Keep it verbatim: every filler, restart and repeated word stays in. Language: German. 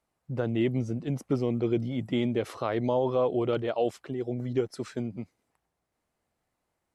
Daneben sind insbesondere die Ideen der Freimaurer oder der Aufklärung wiederzufinden.